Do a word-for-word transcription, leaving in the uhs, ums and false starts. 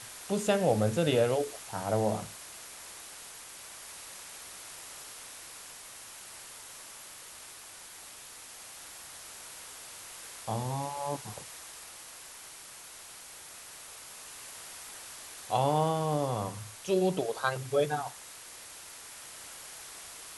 不像我们这里的肉骨茶的哦。哦哦，猪肚汤对那